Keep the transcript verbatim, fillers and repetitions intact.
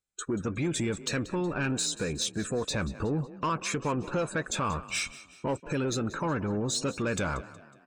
with the beauty of temple and space before temple, arch upon perfect arch, of pillars and corridors that led out